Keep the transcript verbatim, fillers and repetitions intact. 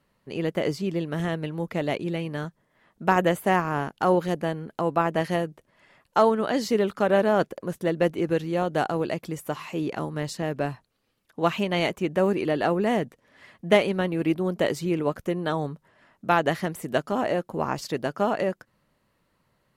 إلى تأجيل المهام الموكلة إلينا بعد ساعة أو غدا أو بعد غد، أو نؤجل القرارات مثل البدء بالرياضة أو الأكل الصحي أو ما شابه. وحين يأتي الدور إلى الأولاد دائما يريدون تأجيل وقت النوم بعد خمس دقائق وعشر دقائق،